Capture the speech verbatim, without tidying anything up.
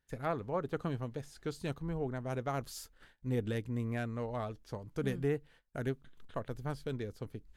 ser allvarligt. Jag kommer från västkusten. Jag kommer ihåg när vi hade varvsnedläggningen och allt sånt. Och det, mm. det, ja, det är klart att det fanns en del som fick